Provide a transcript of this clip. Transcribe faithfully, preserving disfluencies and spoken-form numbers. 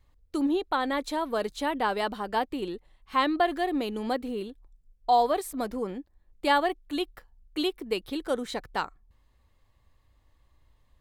तुम्ही पानाच्या वरच्या डाव्या भागातील हॅमबर्गर मेनूमधील ऑवर्समधून त्यावर क्लिक क्लिक देखील करू शकता.